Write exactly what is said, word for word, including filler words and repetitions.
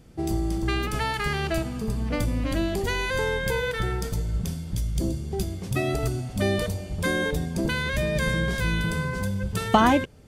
Five